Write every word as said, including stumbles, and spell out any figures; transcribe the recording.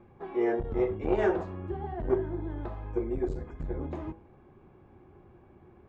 And, and, and with the music, too.